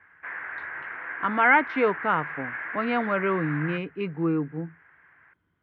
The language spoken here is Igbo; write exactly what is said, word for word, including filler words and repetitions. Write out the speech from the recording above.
Amarachi Okafor, onye nwere onyinye ịgụ egwu.